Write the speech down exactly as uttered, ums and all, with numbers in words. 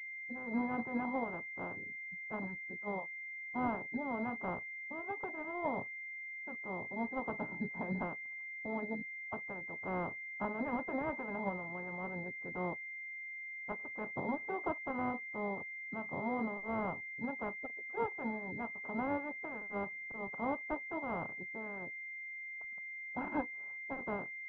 すごい苦手な方だったりしたんですけど、はい。でもなんか、その中でも、ちょっと面白かったみたいな思い出あったりとか、あのね、もちろんネガティブな方の思い出もあるんですけど、ちょっとやっぱ面白かったなと、なんか思うのが、なんかやっぱりクラスになんか必ず一人が変わった人がいて、なんか、